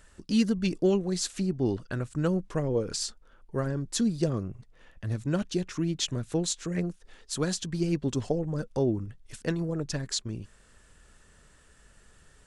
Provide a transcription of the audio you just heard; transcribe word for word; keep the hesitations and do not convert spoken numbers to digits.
Either be always feeble and of no prowess, or I am too young, and have not yet reached my full strength, so as to be able to hold my own if anyone attacks me.